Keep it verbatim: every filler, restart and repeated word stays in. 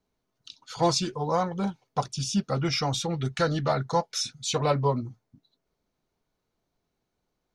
Francie Howerd participe à deux chansons de Cannibal Corpse sur l'album.